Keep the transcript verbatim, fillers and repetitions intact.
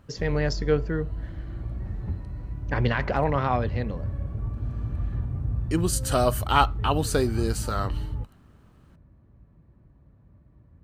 this family has to go through. I mean, I, I don't know how I would handle it. It was tough. I, I will say this. Um,